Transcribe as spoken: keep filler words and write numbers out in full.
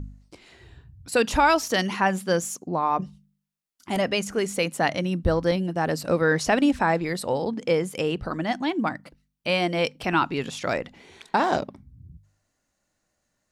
So Charleston has this law, and it basically states that any building that is over seventy-five years old is a permanent landmark, and it cannot be destroyed. Oh.